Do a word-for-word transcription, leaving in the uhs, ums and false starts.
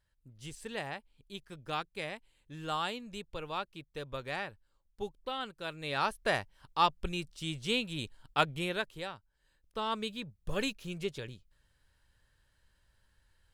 जिसलै इक गाह्कै लाइन दी परवाह् कीते बगैर भुगतान करने आस्तै अपनी चीजें गी अग्गें रक्खेआ तां मिगी बड़ी खिंझ चढ़ी।